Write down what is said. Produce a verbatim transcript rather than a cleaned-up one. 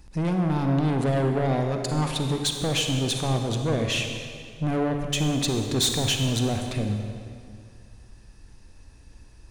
The young man knew very well that after the expression of his father's wish, no opportunity of discussion was left him.